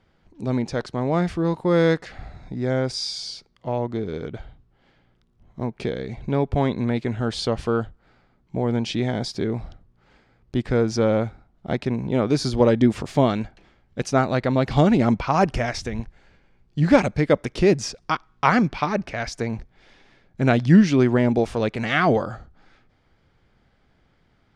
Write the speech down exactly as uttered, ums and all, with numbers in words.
Let me text my wife real quick. Yes, all good. Okay, no point in making her suffer more than she has to, because uh, I can, you know, this is what I do for fun. It's not like I'm like, honey, I'm podcasting. You got to pick up the kids. I, I'm podcasting, and I usually ramble for like an hour.